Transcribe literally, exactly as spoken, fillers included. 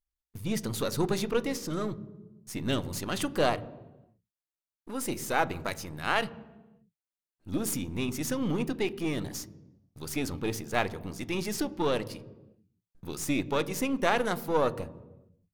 Vistam suas roupas de proteção, senão vão se machucar. Vocês sabem patinar? Lucy e Nancy são muito pequenas. Vocês vão precisar de alguns itens de suporte. Você pode sentar na foca.